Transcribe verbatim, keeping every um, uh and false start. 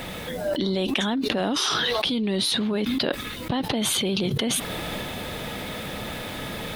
Les grimpeurs qui ne souhaitent pas passer les tests